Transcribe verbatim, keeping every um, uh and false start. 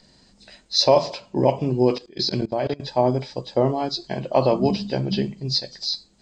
Soft, rotten wood is an inviting target for termites and other wood-damaging insects.